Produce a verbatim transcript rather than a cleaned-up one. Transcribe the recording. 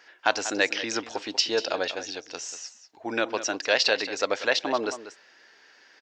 hat es in der Krise profitiert, aber ich weiß nicht, ob das hundert Prozent gerechtfertigt ist. Aber vielleicht nochmal um das